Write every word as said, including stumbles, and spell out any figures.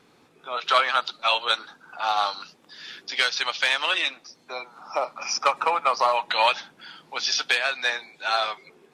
I was driving home to Melbourne um, to go see my family, and then I got called, and I was like, oh, God, what's this about? And then um,